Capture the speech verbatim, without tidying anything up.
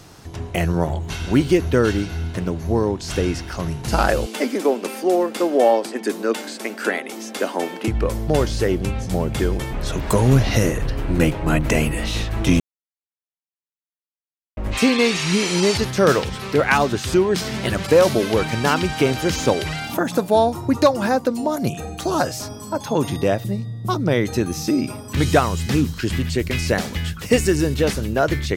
and wrong. We get dirty and the world stays clean. Tile, it can go on the floor, the walls, into nooks and crannies. The Home Depot. More savings, more doing. So go ahead, make my Danish. Do you Teenage Mutant Ninja Turtles. They're out of the sewers and available where Konami games are sold. First of all, we don't have the money. Plus, I told you, Daphne, I'm married to the sea. McDonald's new crispy chicken sandwich. This isn't just another chicken